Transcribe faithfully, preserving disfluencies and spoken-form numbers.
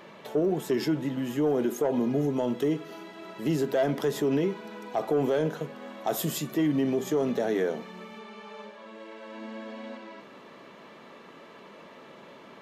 Trop, ces jeux d'illusions et de formes mouvementées visent à impressionner, à convaincre, à susciter une émotion intérieure.